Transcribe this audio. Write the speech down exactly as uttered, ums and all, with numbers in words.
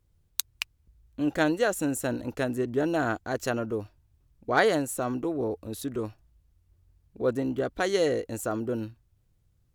Nkanea sensɛn nkaeɛdua no a akyɛ no do. Wɔayɛ nsɛmdo wɔ nsu do. Wɔde nnua pa yɛɛ nsɛmdo no.